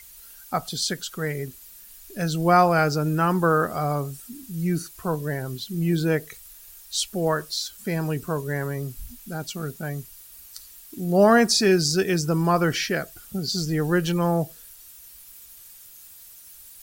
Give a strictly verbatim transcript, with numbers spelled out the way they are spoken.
up to sixth grade, as well as a number of youth programs, music, sports, family programming, that sort of thing. Lawrence is is the mothership. This is the original